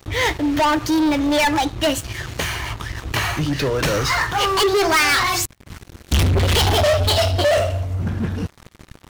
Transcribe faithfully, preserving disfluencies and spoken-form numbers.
bonking the mirror like this. He totally does. And he laughs.